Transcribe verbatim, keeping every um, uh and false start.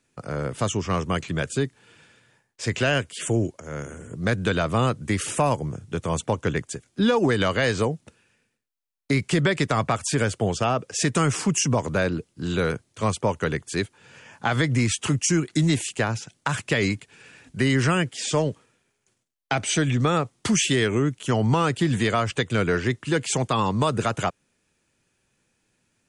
euh, face au changement climatique, c'est clair qu'il faut euh, mettre de l'avant des formes de transport collectif. Là où elle a raison, et Québec est en partie responsable, c'est un foutu bordel, le transport collectif, avec des structures inefficaces, archaïques, des gens qui sont absolument poussiéreux, qui ont manqué le virage technologique, puis là, qui sont en mode rattrapage.